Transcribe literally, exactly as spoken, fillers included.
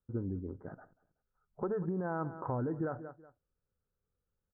زندگی میکردن. خود دینم کالج رفت،